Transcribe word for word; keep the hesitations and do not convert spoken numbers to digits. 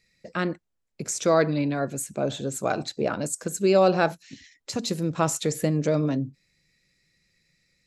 and extraordinarily nervous about it as well, to be honest, because we all have a touch of imposter syndrome, and